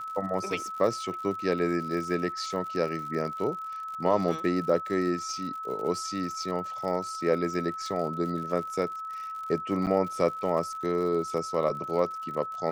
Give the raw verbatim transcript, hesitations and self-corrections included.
comment ça Oui. se passe, surtout qu'il y a les, les élections qui arrivent bientôt. Moi, mon Mmh. pays d'accueil ici, aussi ici en France, il y a les élections en deux mille vingt-sept et tout le monde s'attend à ce que ça soit la droite qui va prendre